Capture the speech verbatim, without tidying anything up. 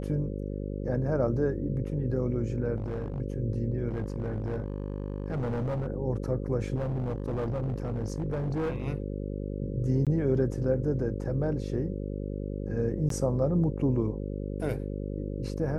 bütün yani herhalde bütün ideolojilerde, bütün dini öğretilerde hemen hemen ortaklaşılan bir noktalardan bir tanesi. Bence Hı hı. dini öğretilerde de temel şey e, insanların mutluluğu. Evet. İşte